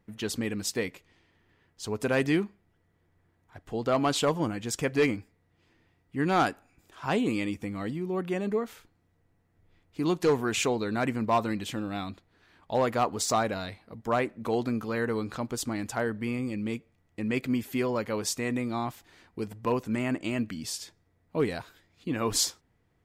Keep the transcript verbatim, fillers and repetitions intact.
I've just made a mistake. So what did I do? I pulled out my shovel and I just kept digging. You're not hiding anything, are you, Lord Ganondorf? He looked over his shoulder, not even bothering to turn around. All I got was side-eye, a bright golden glare to encompass my entire being and make and make me feel like I was standing off with both man and beast. Oh yeah, he knows.